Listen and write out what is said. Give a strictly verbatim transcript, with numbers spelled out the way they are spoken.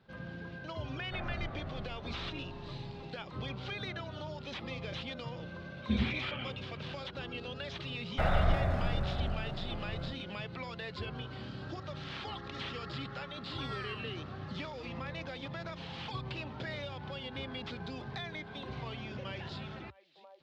know many, many people that we see that we really don't know this niggas, you know. You see somebody for the first time, you know, next to you here, yeah, my G, my G, my G, my blood, eh, Jimmy. Who the fuck is your G? Tani G, really? Yo, my nigga, you better fucking pay up when you need me to do anything for you, my G.